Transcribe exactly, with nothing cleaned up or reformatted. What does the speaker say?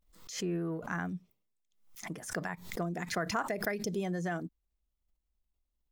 to, um, I guess, go back, going back to our topic, right, to be in the zone.